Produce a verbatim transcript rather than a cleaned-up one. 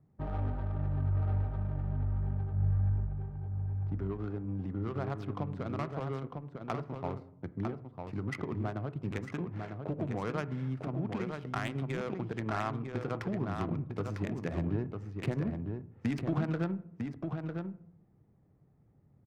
Liebe Hörerinnen, liebe Hörer, herzlich willkommen zu einer neuen Folge Alles muss raus mit mir, Thilo Mischke und meiner heutigen Gästin, Coco Meurer, die vermutlich einige unter dem Namen Literaturensohn, das ist jetzt der Handle, kennen. Sie ist Buchhändlerin, sie ist Buchhändlerin.